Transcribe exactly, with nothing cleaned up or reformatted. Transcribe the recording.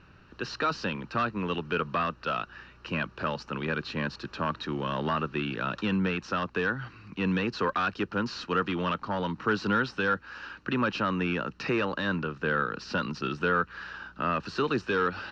discussing, talking a little bit about uh, Camp Pelston. We had a chance to talk to uh, a lot of the uh, inmates out there, inmates or occupants, whatever you want to call them, prisoners. They're pretty much on the uh, tail end of their sentences. Their uh, facilities there